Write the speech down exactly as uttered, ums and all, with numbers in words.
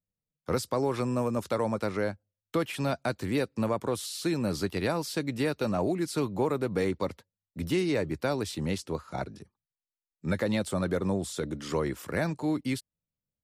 расположенного на втором этаже, точно ответ на вопрос сына затерялся где-то на улицах города Бейпорт, где и обитало семейство Харди. Наконец он обернулся к Джо и Фрэнку и